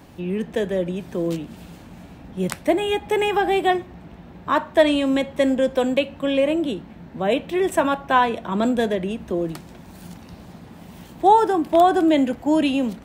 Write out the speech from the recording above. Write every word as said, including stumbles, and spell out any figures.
இழுத்ததடி தோழி. எத்தனை எத்தனை வகைகள்! அத்தனையும் மெத்தென்று தொண்டைக்குள் இறங்கி வயிற்றில் சமத்தாய் அமர்ந்ததடி தோழி. போதும் போதும் என்று கூறியும்